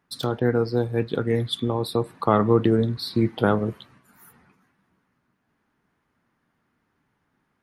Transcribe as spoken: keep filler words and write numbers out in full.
Started as a hedge against loss of cargo during sea travel.